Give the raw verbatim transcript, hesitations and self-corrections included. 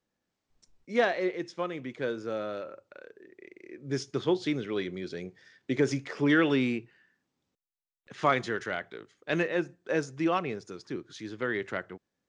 Yeah, it, it's funny because uh, this this whole scene is really amusing because he clearly finds her attractive, and as as the audience does too, because she's a very attractive.